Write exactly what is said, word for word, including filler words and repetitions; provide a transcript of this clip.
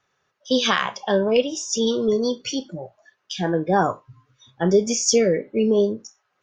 He had already seen many people come and go, and the desert remained.